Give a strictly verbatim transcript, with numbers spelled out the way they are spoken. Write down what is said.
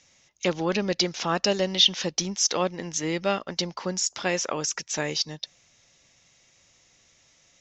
Er wurde mit dem Vaterländischen Verdienstorden in Silber und dem Kunstpreis ausgezeichnet.